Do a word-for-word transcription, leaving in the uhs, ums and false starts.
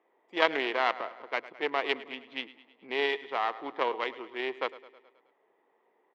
tianwera apa pakati pema M D G nezvaakutaurwa izvo zvese.